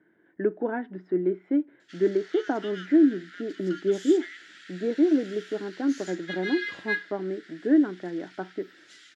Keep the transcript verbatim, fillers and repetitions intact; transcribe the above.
le courage de se laisser, de laisser pardon, Dieu nous, nous guérir, guérir les blessures internes pour être vraiment transformés de l'intérieur. Parce que